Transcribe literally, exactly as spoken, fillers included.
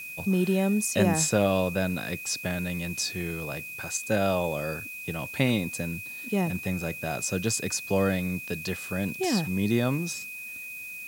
mediums. And yeah. so then expanding into like pastel or, you know, paint and yeah. and things like that. So just exploring the different yeah. mediums.